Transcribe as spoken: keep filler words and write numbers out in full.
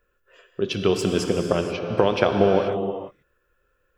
Richard Dawson is going to branch branch out more.